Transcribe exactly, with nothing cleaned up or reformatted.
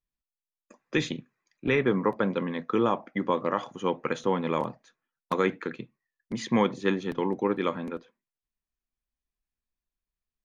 Tõsi, leebem ropendamine kõlab juba ka Rahvusooper Estonia lavalt, aga ikkagi, mismoodi selliseid olukordi lahendad?